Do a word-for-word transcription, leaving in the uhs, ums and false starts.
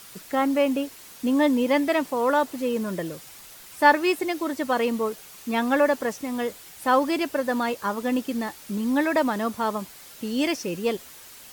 വിൽക്കാൻ വേണ്ടി നിങ്ങൾ നിരന്തരം ഫോളോ അപ്പ് ചെയ്യുന്നുണ്ടല്ലോ. സർവീസിനെ കുറിച്ച് പറയുമ്പോൾ ഞങ്ങളുടെ പ്രശ്നങ്ങൾ സൗകര്യപ്രദമായി അവഗണിക്കുന്ന നിങ്ങളുടെ മനോഭാവം തീരെ ശരിയല്ല.